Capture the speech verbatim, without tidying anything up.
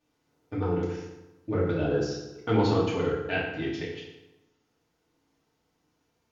amount of whatever that is. I'm also on Twitter at P H H.